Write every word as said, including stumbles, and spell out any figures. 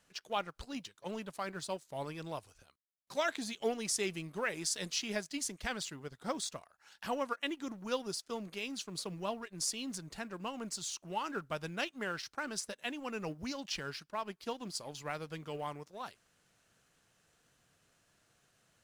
quadriplegic, only to find herself falling in love with him. Clark is the only saving grace, and she has decent chemistry with her co-star. However, any goodwill this film gains from some well-written scenes and tender moments is squandered by the nightmarish premise that anyone in a wheelchair should probably kill themselves rather than go on with life.